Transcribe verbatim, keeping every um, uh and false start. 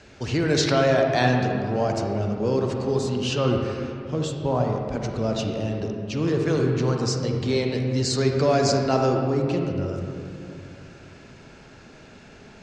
Well, here in Australia and right around the world, of course, the show hosted by Patrick Colaci and Julia Villa, who joined us again this week. Guys, another weekend, another